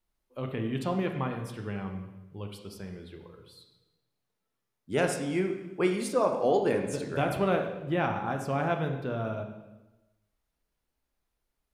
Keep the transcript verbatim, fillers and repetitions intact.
Okay, you tell me if my Instagram looks the same as yours. Yes, yeah, so you wait. You still have old Instagram. Th- that's what I. Yeah. I, so I haven't. Uh,